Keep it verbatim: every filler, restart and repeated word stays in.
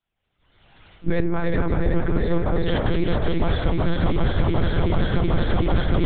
Wenn